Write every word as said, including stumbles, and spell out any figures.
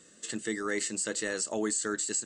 configurations such as always search,